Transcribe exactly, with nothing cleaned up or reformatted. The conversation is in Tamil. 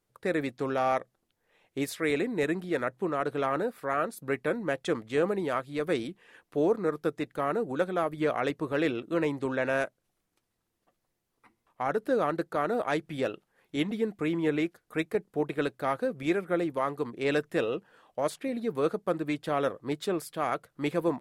தெரிவித்துள்ளார். இஸ்ரேலின் நெருங்கிய நட்பு நாடுகளான பிரான்ஸ், பிரிட்டன் மற்றும் ஜெர்மனி ஆகியவை போர் நிறுத்தத்திற்கான உலகளாவிய அழைப்புகளில் இணைந்துள்ளன. அடுத்த ஆண்டுக்கான I P L Indian premier league cricket போட்டிகளுக்காக வீரர்களை வாங்கும் ஏலத்தில் ஆஸ்திரேலிய வேகப்பந்து வீச்சாளர் மிச்சல் ஸ்டார்க் மிகவும்